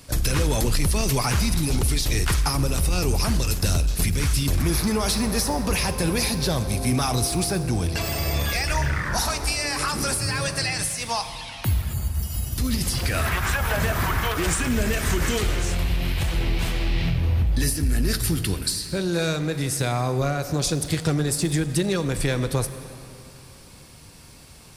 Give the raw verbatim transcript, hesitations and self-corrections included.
التنوع والخفاض وعديد من المفاجآت. أعمل أثار وعمر الدار في بيتي من اثنين وعشرين ديسمبر حتى الواحد جانفي في معرض سوسة الدولي. الو أخوتي حضر استدعاوات العرس سيبو. بوليتيكا يلزمنا نقفل تونس لازمنا نقفل تونس. المدي ساعة واثناش دقيقة من استديو الدنيا وما فيها متوسط.